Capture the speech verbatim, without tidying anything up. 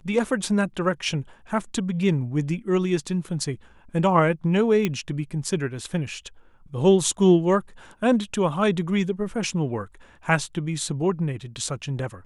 The efforts in that direction have to begin with the earliest infancy, and are at no age to be considered as finished. The whole school work, and to a high degree the professional work, has to be subordinated to such endeavour.